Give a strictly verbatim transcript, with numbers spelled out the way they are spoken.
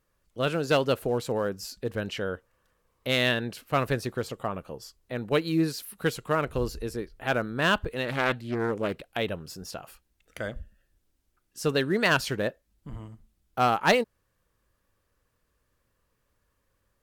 Legend of Zelda Four Swords Adventure and Final Fantasy Crystal Chronicles. And what you use for Crystal Chronicles is it had a map and it had your like items and stuff. Okay. So they remastered it. Mm-hmm. Uh, I